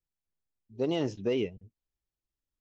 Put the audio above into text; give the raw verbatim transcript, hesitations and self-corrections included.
الدنيا نسبية.